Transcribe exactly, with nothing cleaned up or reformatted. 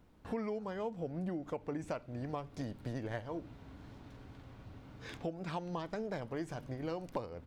คุณรู้ไหมว่าผมอยู่กับบริษัทนี้มากี่ปีแล้วผมทำมาตั้งแต่บริษัทนี้เริ่มเปิด